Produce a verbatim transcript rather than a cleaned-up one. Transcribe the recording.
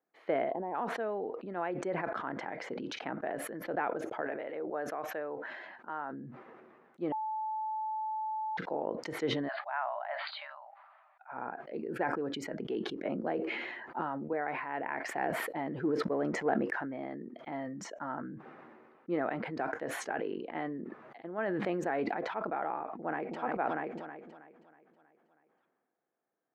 fit. And I also, you know, I did have contacts at each campus. And so that was part of it. It was also, um, you know, decision as well as to Uh, exactly what you said, the gatekeeping, like um, where I had access and who was willing to let me come in and, um, you know, and conduct this study. And and one of the things I, I talk about when I talk about when I when I when I